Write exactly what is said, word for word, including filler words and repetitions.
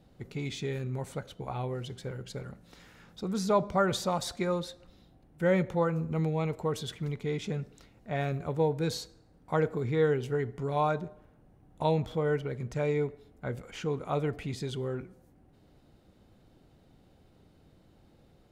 vacation, more flexible hours, et cetera, et cetera. So this is all part of soft skills. Very important. Number one, of course, is communication. And although this article here is very broad, all employers, but I can tell you, I've showed other pieces where